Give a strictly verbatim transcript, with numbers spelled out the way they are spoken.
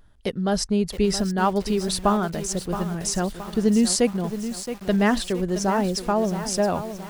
It must needs be some novelty respond, I said within myself, to the new signal. The master with his eye is following so.